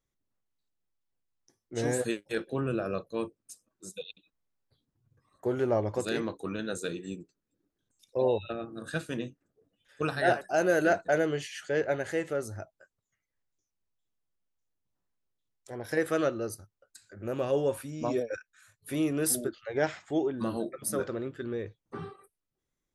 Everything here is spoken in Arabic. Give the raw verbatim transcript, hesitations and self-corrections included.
شوف، ما هي كل العلاقات زي كل العلاقات زي ايه؟ ما كلنا زايلين. اه. هنخاف من ايه؟ كل حاجة لا انا هتنتهي كده لا كده. انا مش خايف، انا خايف ازهق. انا خايف انا اللي ازهق. انما هو ما في هو في نسبة نجاح فوق ما ال هو خمسة وثمانين في المية.